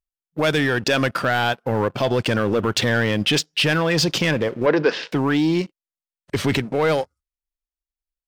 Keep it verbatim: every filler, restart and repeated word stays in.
whether you're a Democrat or Republican or Libertarian, just generally as a candidate, what are the three, if we could boil